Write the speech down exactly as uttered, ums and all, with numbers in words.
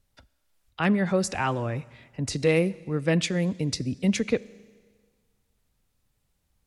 I'm your host, Alloy, and today we're venturing into the intricate